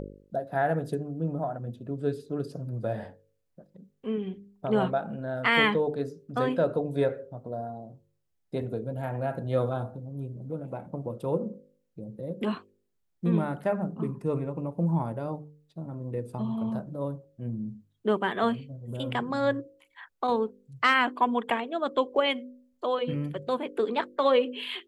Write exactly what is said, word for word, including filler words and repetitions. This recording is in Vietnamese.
đại khái là mình chứng minh với họ là mình chỉ đi du lịch xong mình về. Ừ, hoặc là được. bạn uh, À, photo cái giấy ơi, tờ công việc hoặc là tiền gửi ngân hàng ra thật nhiều vào thì nó nhìn nó biết là bạn không bỏ trốn kiểu thế. được. Nhưng Ừ. mà chắc là Ờ. bình thường thì nó nó không hỏi đâu, chắc là mình đề phòng cẩn Ồ, thận thôi. Ừ. được bạn ơi, Đấy, xin đâu. cảm ơn. Ồ, à còn một cái nữa mà tôi quên, tôi Ừ. tôi phải tự nhắc tôi